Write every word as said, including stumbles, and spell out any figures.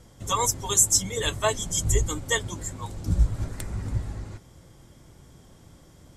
compétences pour estimer la validité d'un tel document.